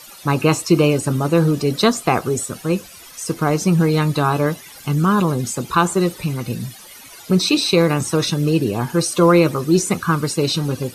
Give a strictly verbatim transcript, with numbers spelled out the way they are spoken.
My guest today is a mother who did just that recently, surprising her young daughter and modeling some positive parenting. When she shared on social media her story of a recent conversation with her